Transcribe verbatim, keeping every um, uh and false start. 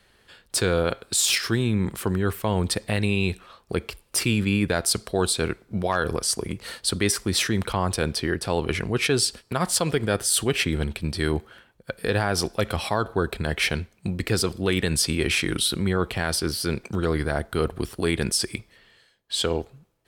to stream from your phone to any like T V that supports it wirelessly. So basically stream content to your television, which is not something that the Switch even can do. It has like a hardware connection because of latency issues. Miracast isn't really that good with latency. So